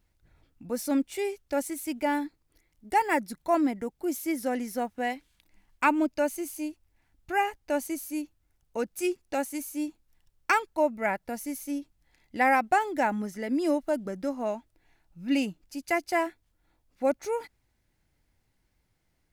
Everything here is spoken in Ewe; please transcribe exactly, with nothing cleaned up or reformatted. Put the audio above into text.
Bosomtsui tɔsisigã, Ghana dukɔme ɖokuisi zɔlizɔƒe, Amu tɔsisi, Pra tɔsisi, Oti tɔsisi, Ankobra tɔsisi, Larabanga Moslemiwo ƒe gbedoxɔ, Ʋli tsitsatsa, ʋɔtru